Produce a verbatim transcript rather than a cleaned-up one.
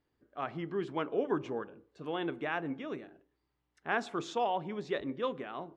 uh, Hebrews went over Jordan to the land of Gad and Gilead. As for Saul, he was yet in Gilgal,